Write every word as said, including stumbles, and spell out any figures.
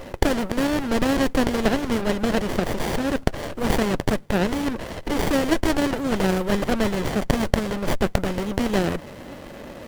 تلقون منارة للعلم والمعرفة في الشرق، وسيبقى التعليم رسالتنا الأولى والأمل الحقيقي لمستقبل البلاد.